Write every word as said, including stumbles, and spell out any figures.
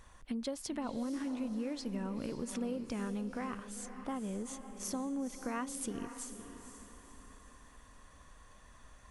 And just about one hundred years ago, it was laid down in grass, that is, sown with grass seeds.